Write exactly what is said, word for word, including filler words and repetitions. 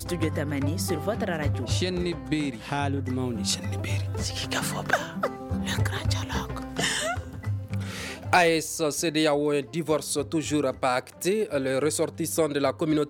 Studio Tamani sur votre radio. Chenni Beri. Halud Mauni Chenni Beri. Sikika Foba. Le grand dialogue. A E S C E D E A O, divorce toujours pas acté. Les ressortissants de la communauté